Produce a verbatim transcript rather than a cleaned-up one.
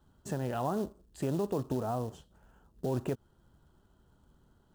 Se negaban siendo torturados porque